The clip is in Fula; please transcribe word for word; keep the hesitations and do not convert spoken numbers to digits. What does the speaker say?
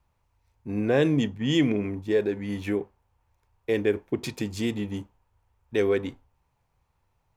nandi bimum jeeɗaɓijo e nder potite jeeɗiɗi ɗe waɗi.